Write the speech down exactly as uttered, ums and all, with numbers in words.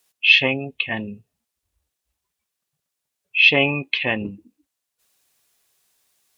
schenken, schenken.